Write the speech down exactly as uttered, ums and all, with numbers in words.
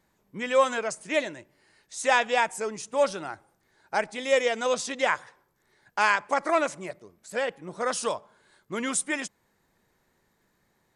Миллионы расстреляны, вся авиация уничтожена, артиллерия на лошадях, а патронов нету. Представляете? Ну хорошо, но не успели...